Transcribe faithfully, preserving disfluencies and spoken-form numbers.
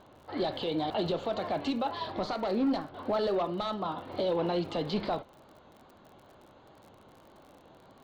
ya Kenya haijafuata katiba kwa sababu haina wale wa mama e, wanahitajika.